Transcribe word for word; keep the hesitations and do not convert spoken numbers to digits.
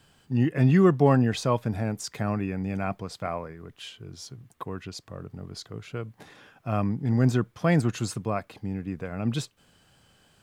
You, and you were born yourself in Hants County in the Annapolis Valley, which is a gorgeous part of Nova Scotia, um, in Windsor Plains, which was the Black community there. And I'm just